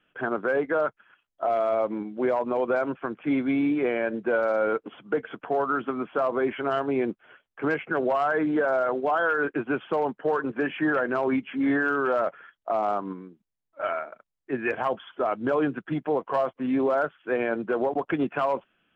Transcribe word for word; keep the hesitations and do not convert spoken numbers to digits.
Penavega. Um, we all know them from T V, and uh, big supporters of the Salvation Army. And Commissioner, why uh, why are, is this so important this year? I know each year uh, um, uh, it helps uh, millions of people across the U S And uh, what what can you tell us